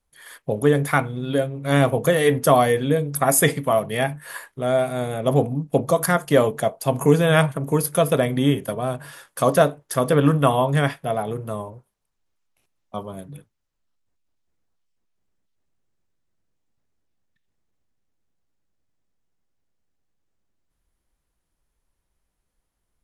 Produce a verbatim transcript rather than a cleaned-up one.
ผมก็ยังทันเรื่องอ่าผมก็ยังเอนจอยเรื่องคลาสสิกแบบเนี้ยแล้วเอ่อแล้วผมผมก็คาบเกี่ยวกับทอมครูซด้วยนะทอมครูซก็แสดงดีแต่ว่าเขาจะเขาจะเป็นรุ่นน้องใช่ไหมดารารุ่นน้องประมาณนั้น